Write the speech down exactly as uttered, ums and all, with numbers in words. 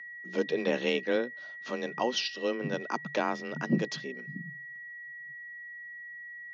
wird in der Regel von den ausströmenden Abgasen angetrieben.